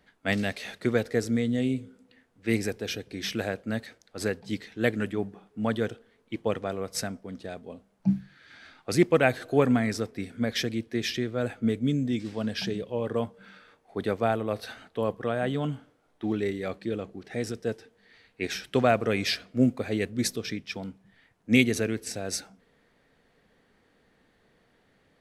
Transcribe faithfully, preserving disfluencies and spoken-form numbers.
melynek következményei végzetesek is lehetnek az egyik legnagyobb magyar iparvállalat szempontjából. Az iparág kormányzati megsegítésével még mindig van esély arra, hogy a vállalat talpra álljon, túlélje a kialakult helyzetet, és továbbra is munkahelyet biztosítson négyezer-ötszáz